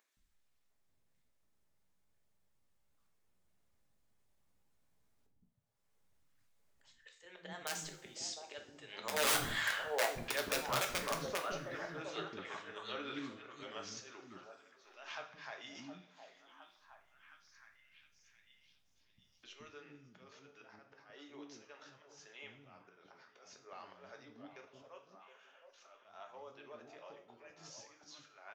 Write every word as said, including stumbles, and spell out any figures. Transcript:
الفيلم ده ماستر بيس بجد، ان هو بجد انت عارف ان اصلا ليوناردو دي كابريو بيمثل وده حب حقيقي. جوردن بيلفورد ده حد حقيقي واتسجن خمس سنين بعد الاحداث اللي عملها دي، وبعد كده خرج فبقى هو دلوقتي ايقونة السيلز في العالم.